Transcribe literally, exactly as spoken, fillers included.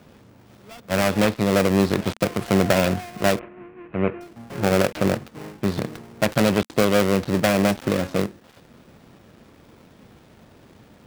and I was making a lot of music just separate from the band, like more electronic music. That kind of just spilled over into the band naturally, I think.